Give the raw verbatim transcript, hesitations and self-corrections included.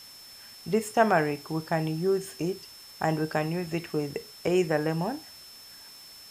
This turmeric, we can use it and we can use it with either lemon